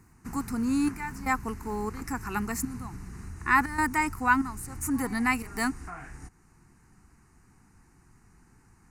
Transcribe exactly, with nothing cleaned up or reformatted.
गथ'नि गाज्रि आखलखौ रैखा खालामगासिनो दं आरो दायखौ आंनावसो फुनदेरनो नागिरदों।